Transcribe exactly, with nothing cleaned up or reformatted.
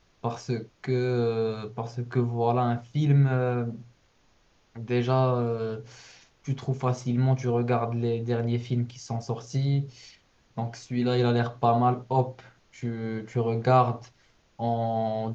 Parce que, parce que voilà, un film, euh, déjà, euh, tu trouves facilement, tu regardes les derniers films qui sont sortis. Donc celui-là, il a l'air pas mal. Hop, tu, tu regardes en